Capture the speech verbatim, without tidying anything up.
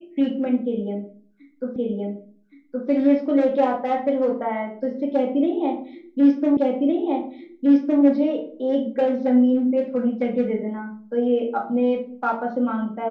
Treatment के लिए। तो के लिए तो फिर ये इसको लेके आता है, फिर होता है तो इससे कहती नहीं है, प्लीज तुम कहती नहीं है प्लीज तुम मुझे एक गज जमीन पे थोड़ी जगह दे देना। तो ये अपने पापा से मांगता है,